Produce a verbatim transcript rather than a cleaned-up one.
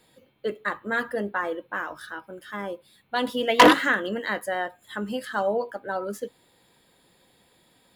อึดอัดมากเกินไปหรือเปล่าคะคนไข้บางทีระยะห่างนี้มันอาจจะทำให้เขากับเรารู้สึก